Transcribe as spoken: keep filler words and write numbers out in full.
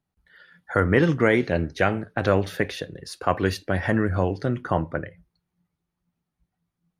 Her middle grade and young adult fiction is published by Henry Holt and Company.